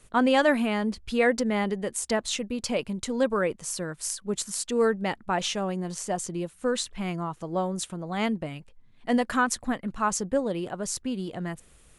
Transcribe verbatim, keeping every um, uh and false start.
On the other hand, Pierre demanded that steps should be taken to liberate the serfs, which the steward met by showing the necessity of first paying off the loans from the land bank and the consequent impossibility of a speedy emancipation.